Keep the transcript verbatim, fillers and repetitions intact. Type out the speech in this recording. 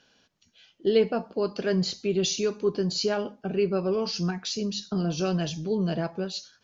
L'evapotranspiració potencial arriba a valors màxims en les zones vulnerables